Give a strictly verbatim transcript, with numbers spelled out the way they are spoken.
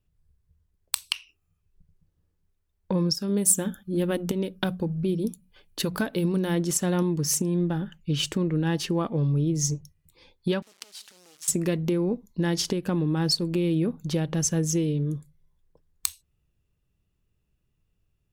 Omusomesa yabadde ne apo bbiri kyokka emu n'agisalamu busimba ekitundu n'akiwa omuyizi. Yakutte ekitundu ekisigaddewo n'akiteeka mu maaso g'eyo gy'atasazeemu.